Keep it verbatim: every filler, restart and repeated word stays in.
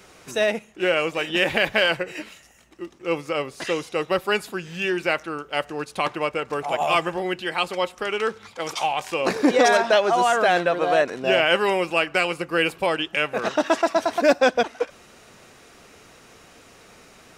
say? Yeah, I was like, yeah. I was, I was so stoked. My friends for years after afterwards talked about that birth. Like, oh, oh I remember when we went to your house and watched Predator? That was awesome. Yeah, like that was oh, a stand-up event in there. Yeah, everyone was like, that was the greatest party ever.